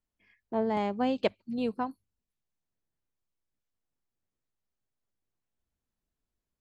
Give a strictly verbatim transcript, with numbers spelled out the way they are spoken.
là là vay chụp nhiều không?